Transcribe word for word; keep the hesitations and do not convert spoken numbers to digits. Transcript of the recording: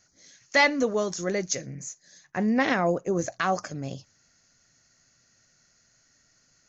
then the world's religions, and now it was alchemy.